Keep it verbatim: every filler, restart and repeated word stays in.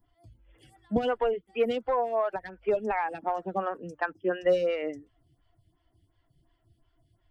Bueno, pues viene por la canción, la, la famosa con, canción de